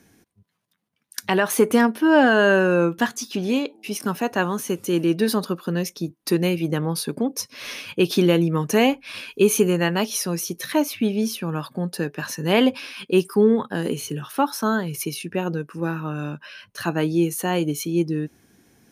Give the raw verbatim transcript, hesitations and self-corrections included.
Alors c'était un peu, heu, particulier puisqu'en fait avant c'était les deux entrepreneuses qui tenaient évidemment ce compte et qui l'alimentaient et c'est des nanas qui sont aussi très suivies sur leur compte, heu, personnel et qui ont, heu et c'est leur force, hein et c'est super de pouvoir, heu, travailler ça et d'essayer de